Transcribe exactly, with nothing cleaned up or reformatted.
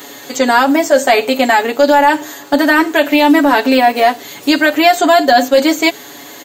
चुनाव में सोसाइटी के नागरिकों द्वारा मतदान प्रक्रिया में भाग लिया गया। ये प्रक्रिया सुबह दस बजे से